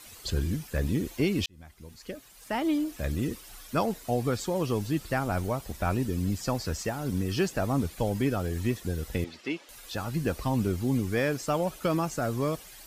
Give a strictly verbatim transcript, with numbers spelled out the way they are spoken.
Salut. Salut. Et j'ai Marc-Claude Duquette. Salut. Salut. Donc, on reçoit aujourd'hui Pierre Lavoie pour parler de mission sociale, mais juste avant de tomber dans le vif de notre invité, j'ai envie de prendre de vos nouvelles, savoir comment ça va,